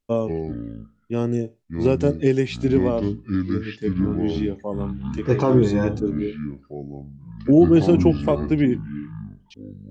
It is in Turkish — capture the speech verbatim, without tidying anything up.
Aa, yani zaten eleştiri var yeni teknolojiye falan. E tabii Teknoloji yani. getirdi. O mesela çok farklı bir